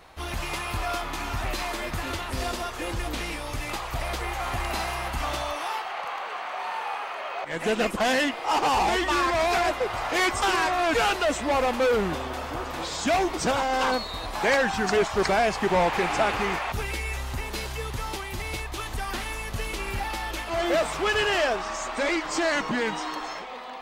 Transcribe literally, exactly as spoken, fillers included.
Into the paint. Oh, my It's my goodness, what a move. Showtime. There's your Mister Basketball, Kentucky. That's what it is. State champions.